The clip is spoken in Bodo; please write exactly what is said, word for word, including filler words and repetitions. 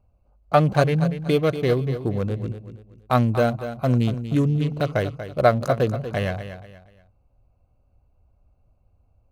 आं थारैनो बे बाथ्रायाव दुखु मोनो दि आं दा आंनि इयुननि थाखाय रां खाथायनो हाया।